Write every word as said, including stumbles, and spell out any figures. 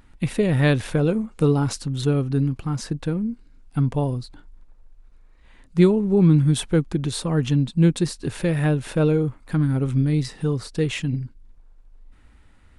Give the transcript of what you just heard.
A fair-haired fellow, the last observed in a placid tone, and paused. The old woman who spoke to the sergeant noticed a fair-haired fellow coming out of Maze Hill Station.